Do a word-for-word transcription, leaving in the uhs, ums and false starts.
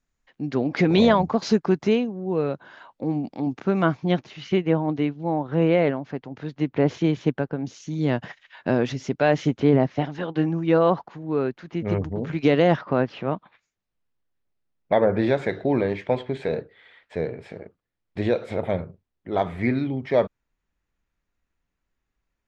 Donc, mais il y a Ouais. encore ce côté où euh, on, on peut maintenir, tu sais, des rendez-vous en réel. En fait, on peut se déplacer. C'est pas comme si, euh, euh, je sais pas, c'était la ferveur de New York où euh, tout était beaucoup Mhm. plus galère, quoi, tu vois. Ah ben déjà, c'est cool, hein. Je pense que c'est, c'est, c'est- déjà, c'est- enfin, la ville où tu